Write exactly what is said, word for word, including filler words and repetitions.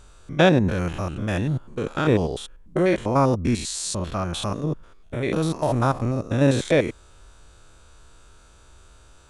Men and men, animals, great wild beasts sometimes hunt, and it does not happen in escape.